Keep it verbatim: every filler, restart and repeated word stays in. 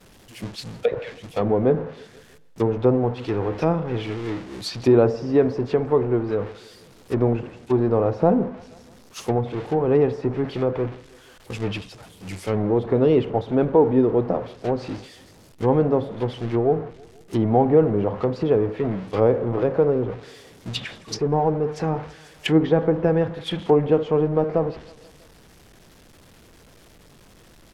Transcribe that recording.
une petite break que j'ai fait à moi-même. Donc je donne mon ticket de retard et je... c'était la sixième, septième fois que je le faisais. Hein. Et donc je suis posé dans la salle, je commence le cours et là il y a le C P E qui m'appelle. Je me dis putain, j'ai dû faire une grosse connerie et je pense même pas au billet de retard. Parce que pour moi, si... je m'emmène dans, dans son bureau et il m'engueule, mais genre comme si j'avais fait une vraie, une vraie connerie. Genre. Il me dit c'est marrant de mettre ça. Tu veux que j'appelle ta mère tout de suite pour lui dire de changer de matelas parce que...